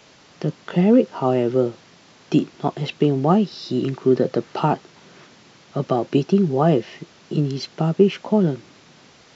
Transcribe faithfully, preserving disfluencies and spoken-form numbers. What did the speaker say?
the cleric however did not explain why he included the part about beating wife in his published column